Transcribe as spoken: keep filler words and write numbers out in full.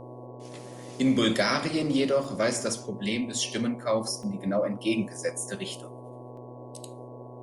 In Bulgarien jedoch weist das Problem des Stimmenkaufs in die genau entgegengesetzte Richtung.